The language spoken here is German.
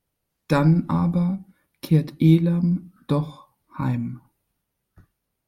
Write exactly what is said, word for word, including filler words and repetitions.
Dann aber kehrt Elam doch heim.